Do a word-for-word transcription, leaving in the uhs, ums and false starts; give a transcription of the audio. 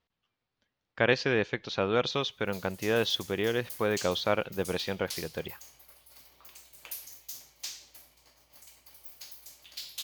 Carece de efectos adversos, pero en cantidades superiores puede causar depresión respiratoria.